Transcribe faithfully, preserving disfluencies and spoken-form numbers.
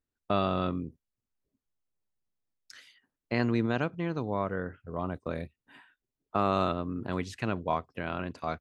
Um, and we met up near the water, ironically. Um, and we just kind of walked around and talked